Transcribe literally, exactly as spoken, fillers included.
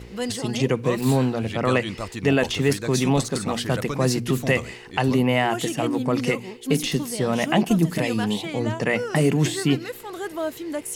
in giro per il mondo. Le parole dell'arcivescovo di Mosca sono state quasi tutte allineate, salvo qualche eccezione. Anche gli ucraini, oltre ai russi